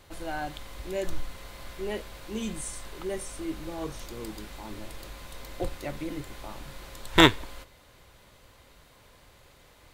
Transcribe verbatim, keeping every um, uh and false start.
that med, med, needs less large road, fan det. åttio billigt fan. Hm.